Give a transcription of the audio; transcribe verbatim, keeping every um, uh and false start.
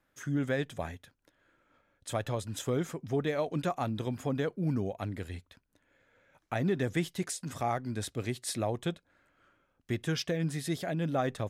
Gefühl weltweit. zweitausendzwölf wurde er unter anderem von der UNO angeregt. Eine der wichtigsten Fragen des Berichts lautet: Bitte stellen Sie sich eine Leiter